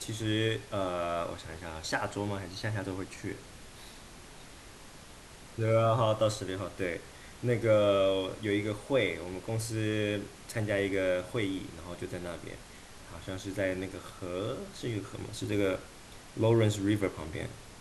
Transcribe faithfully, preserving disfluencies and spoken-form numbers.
其实呃，我想一想啊，下周吗？还是下下周会去？十二号到十六号，对，那个有一个会，我们公司参加一个会议，然后就在那边，好像是在那个河，是一个河吗？是这个 Lawrence River 旁边。